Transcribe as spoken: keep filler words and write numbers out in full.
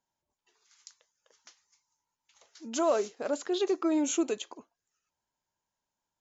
джой расскажи какую нибудь шуточку